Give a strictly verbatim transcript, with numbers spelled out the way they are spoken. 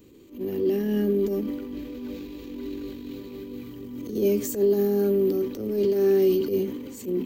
Inhalando y exhalando todo el aire, sintiendo